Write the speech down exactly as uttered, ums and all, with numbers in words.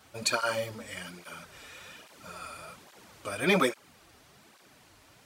time, and uh, uh, but anyway.